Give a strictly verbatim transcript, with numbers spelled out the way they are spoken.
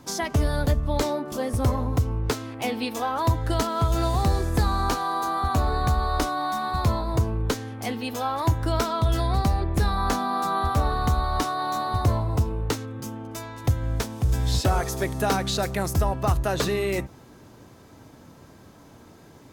Chacun répond présent, elle vivra encore longtemps. Elle vivra encore longtemps. Chaque spectacle, chaque instant partagé